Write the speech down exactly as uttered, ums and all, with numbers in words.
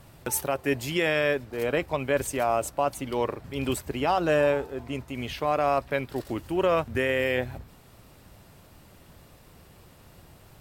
Strategie de reconversie a spațiilor industriale din Timișoara pentru cultură, de